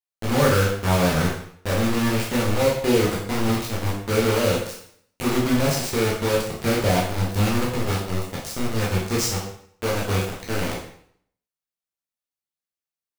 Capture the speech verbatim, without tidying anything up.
In order, however, that we may understand more fully the formation of greater lakes, it would be necessary for us to go back and examine the conditions that seem to have existed before the Glacial period.